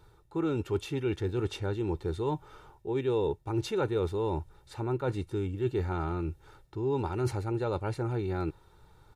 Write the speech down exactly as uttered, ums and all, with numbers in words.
그런 조치를 제대로 취하지 못해서 오히려 방치가 되어서 사망까지 더 이르게 한 더 많은 사상자가 발생하게 한